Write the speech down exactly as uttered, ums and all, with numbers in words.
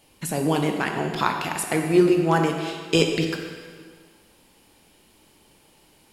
because I wanted my own podcast. I really wanted it because